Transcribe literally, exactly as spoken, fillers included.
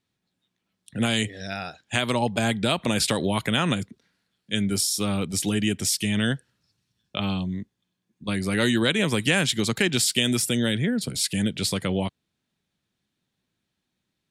And I yeah. have it all bagged up, and I start walking out, and I, and this uh, this lady at the scanner, um, like, is like, "Are you ready?" I was like, "Yeah." And she goes, "Okay, just scan this thing right here." So I scan it just like I walk.